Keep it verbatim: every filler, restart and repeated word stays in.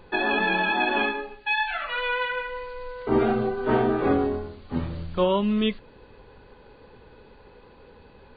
Komik